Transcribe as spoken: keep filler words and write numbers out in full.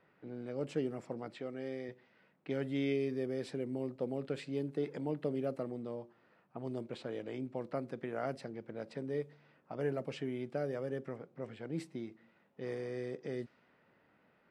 nel negozio, è una formazione che oggi deve essere molto, molto esigente e molto mirata al mondo, al mondo empresariale. È importante per i ragazzi, anche per le aziende, avere la possibilità di avere professionisti eh, eh,